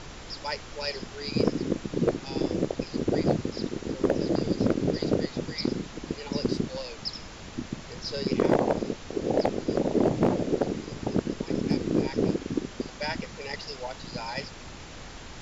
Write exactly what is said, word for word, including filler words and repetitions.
spike, flight, or freeze. Um, this is freeze. So what it'll do is it'll freeze, freeze, freeze, and then it'll explode. And so you have to, you have to have backup. The backup can actually watch his eyes.